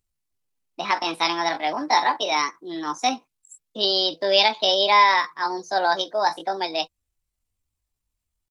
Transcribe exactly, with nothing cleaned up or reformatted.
Deja pensar en otra pregunta rápida. No sé. Si tuvieras que ir a, a un zoológico así como el de